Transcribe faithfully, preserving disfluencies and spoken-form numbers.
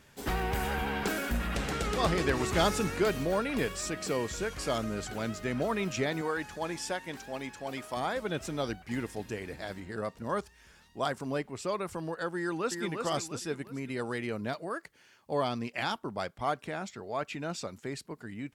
Well, hey there, Wisconsin. Good morning. It's six oh six on this Wednesday morning, January twenty-second, twenty twenty-five, and it's another beautiful day to have you here up north, live from Lake Wissota, from wherever you're listening you're across listening, the listening, Civic listening. Media Radio Network, or on the app, or by podcast, or watching us on Facebook or YouTube.